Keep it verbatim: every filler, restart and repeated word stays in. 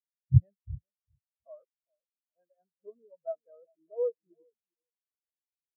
Antonio Banderas, Lower Philippines.